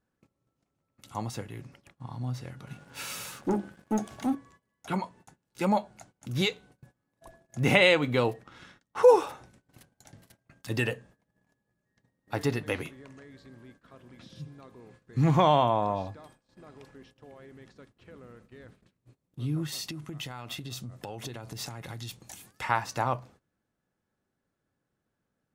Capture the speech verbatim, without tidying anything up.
Almost there, dude. Almost there, buddy. Ooh, ooh, ooh. Come on. Come on. Yeah. There we go. Whew. I did it. I did it, baby. Oh. You stupid child. She just bolted out the side. I just passed out.